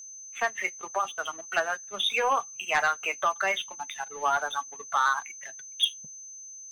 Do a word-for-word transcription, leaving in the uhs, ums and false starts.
s'han fet propostes amb un pla d'actuació i ara el que toca és començar-lo a desenvolupar entre tots.